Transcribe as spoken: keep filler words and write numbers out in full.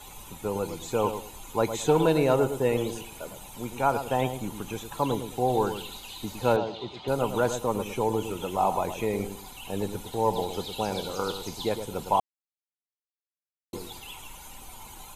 ability. So, like so many other things, we got to thank you for just coming forward, because it's going to rest on the shoulders of the Lao Baixing and the deplorables of planet Earth to get to the bottom.